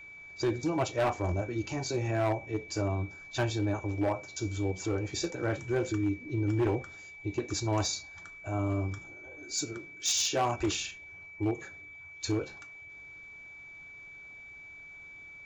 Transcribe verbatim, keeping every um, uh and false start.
So there's not much alpha on that, but you can see how it um, changes the amount of light that's absorbed through. And if you set that relatively in the middle, you get this nice um, sort of sharpish look to it.